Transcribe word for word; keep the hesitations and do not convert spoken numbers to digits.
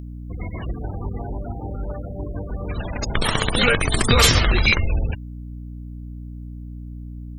Ready to start.